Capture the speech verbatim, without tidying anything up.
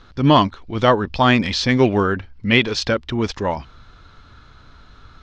The monk, without replying a single word, made a step to withdraw.